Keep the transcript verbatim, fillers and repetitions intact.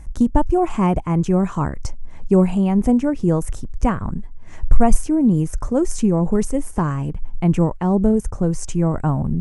Keep up your head and your heart. Your hands and your heels keep down. Press your knees close to your horse's side and your elbows close to your own.